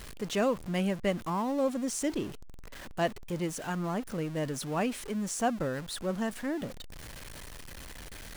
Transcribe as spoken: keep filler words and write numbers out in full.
The joke may have been all over the city, but it is unlikely that his wife in the suburbs will have heard it.